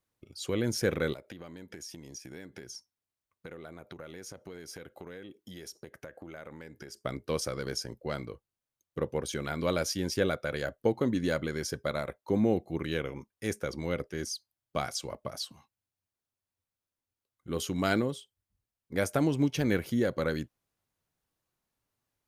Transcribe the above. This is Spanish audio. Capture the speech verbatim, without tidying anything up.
Suelen ser relativamente sin incidentes, pero la naturaleza puede ser cruel y espectacularmente espantosa de vez en cuando, proporcionando a la ciencia la tarea poco envidiable de separar cómo ocurrieron estas muertes paso a paso. Los humanos gastamos mucha energía para evitar